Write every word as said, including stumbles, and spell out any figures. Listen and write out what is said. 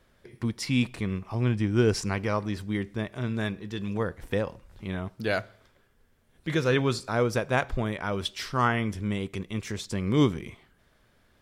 boutique and I'm going to do this and I get all these weird things and then it didn't work. It failed, you know? Yeah. Because I was, I was at that point, I was trying to make an interesting movie.